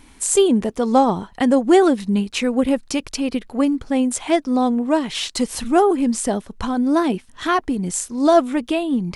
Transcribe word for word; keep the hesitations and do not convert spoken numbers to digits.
seemed that the law and the will of nature would have dictated Gwynplaine's headlong rush to throw himself upon life, happiness, love regained,